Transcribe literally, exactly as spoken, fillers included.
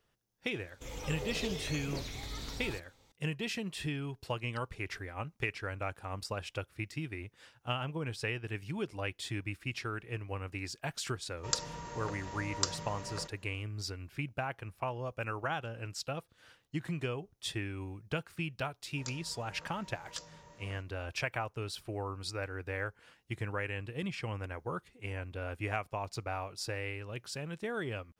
Hey there. In addition to, hey there. In addition to plugging our Patreon, patreon.com slash duckfeedtv, uh, I'm going to say that if you would like to be featured in one of these extra-sodes where we read responses to games and feedback and follow-up and errata and stuff, you can go to duckfeed.tv slash contact and uh, check out those forms that are there. You can write into any show on the network, and uh, if you have thoughts about, say, like Sanitarium,